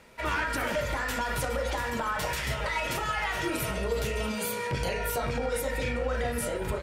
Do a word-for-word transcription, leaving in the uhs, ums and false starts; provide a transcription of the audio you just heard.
So we turn bad, so we turn bad. Like Father Christmas, you things. Take some boys if you know themselves.